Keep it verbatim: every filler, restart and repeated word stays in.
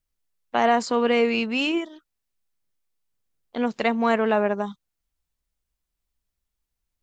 Para sobrevivir, en los tres muero, la verdad.